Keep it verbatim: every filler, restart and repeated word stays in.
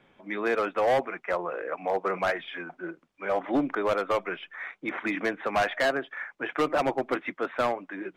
mil euros da obra, que ela é uma obra mais de maior volume, que agora as obras infelizmente são mais caras, mas pronto, há uma comparticipação de